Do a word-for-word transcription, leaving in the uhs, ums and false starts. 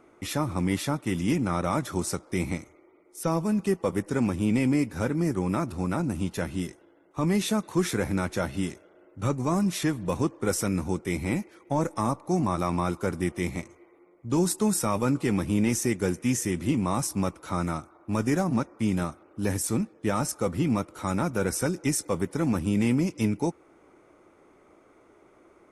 हमेशा हमेशा के लिए नाराज हो सकते हैं। सावन के पवित्र महीने में घर में रोना धोना नहीं चाहिए, हमेशा खुश रहना चाहिए। भगवान शिव बहुत प्रसन्न होते हैं और आपको मालामाल कर देते हैं। दोस्तों, सावन के महीने से गलती से भी मांस मत खाना, मदिरा मत पीना, लहसुन प्याज कभी मत खाना। दरअसल इस पवित्र महीने में इनको